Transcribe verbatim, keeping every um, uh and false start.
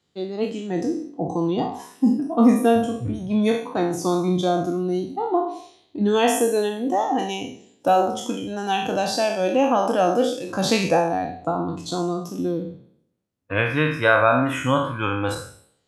şeylere girmedim o konuya. O yüzden çok bilgim yok hani son güncel durumla ilgili ama üniversite döneminde hani dalgıç kulübünden arkadaşlar böyle haldır haldır Kaş'a giderler dalmak için, onu hatırlıyorum. Evet evet ya ben de şunu hatırlıyorum mesela.